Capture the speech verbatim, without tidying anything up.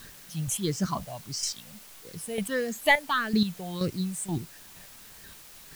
景气也是好到不行。对，所以这三大利多因素